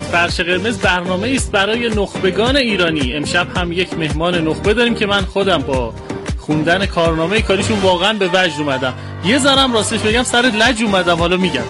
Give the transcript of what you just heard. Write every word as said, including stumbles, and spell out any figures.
فرش قرمز برنامه است برای نخبگان ایرانی. امشب هم یک مهمان نخبه داریم که من خودم با خوندن کارنامه کاریشون واقعا به وجد اومدم. یه ذرم راستش بگم سر لج اومدم، حالا میگم.